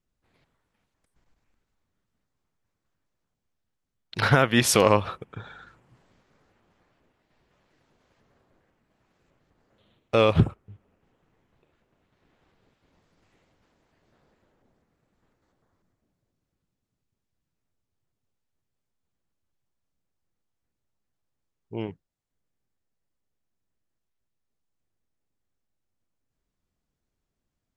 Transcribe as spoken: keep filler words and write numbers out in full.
بيسو اه. اه. مم.